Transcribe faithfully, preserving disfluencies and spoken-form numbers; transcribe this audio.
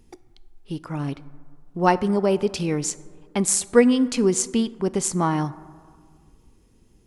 he cried, wiping away the tears and springing to his feet with a smile.